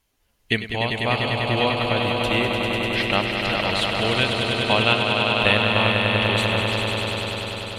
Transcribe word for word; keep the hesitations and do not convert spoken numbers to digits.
Importware hoher Qualität stammte aus Polen, Holland, Dänemark und Russland.